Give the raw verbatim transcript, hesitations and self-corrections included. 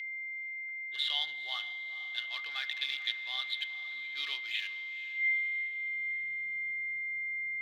The song won and automatically advanced to Eurovision.